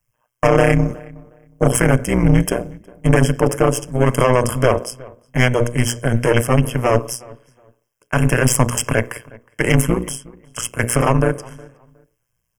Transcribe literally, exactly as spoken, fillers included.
Alleen ongeveer na tien minuten in deze podcast wordt Roland gebeld. En dat is een telefoontje wat eigenlijk de rest van het gesprek beïnvloedt. Het gesprek verandert.